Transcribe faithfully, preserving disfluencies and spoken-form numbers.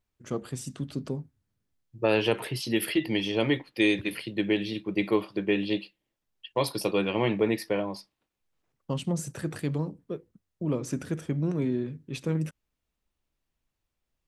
Tu apprécies tout autant? Bah, j'apprécie les frites, mais j'ai jamais goûté des frites de Belgique ou des gaufres de Belgique. Je pense que ça doit être vraiment une bonne expérience. Franchement, c'est très très bon. Euh, Oula, c'est très très bon et, et je t'invite.